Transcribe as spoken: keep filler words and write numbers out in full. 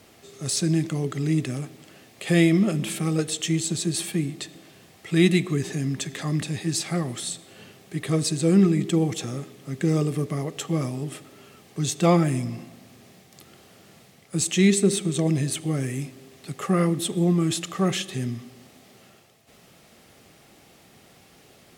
a synagogue leader, came and fell at Jesus' feet, pleading with him to come to his house, because his only daughter, a girl of about twelve, was dying. As Jesus was on his way, the crowds almost crushed him.